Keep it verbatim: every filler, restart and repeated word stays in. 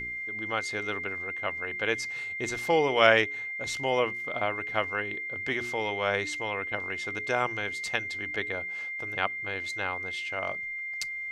we might see a little bit of recovery, but it's it's a fall away, a smaller uh, recovery, a bigger fall away, smaller recovery. So the down moves tend to be bigger than the up moves now on this chart.